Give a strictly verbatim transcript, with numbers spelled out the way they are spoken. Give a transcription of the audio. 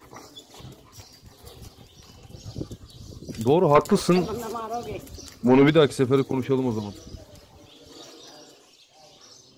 Doğru, haklısın. Bunu bir dahaki sefere konuşalım o zaman.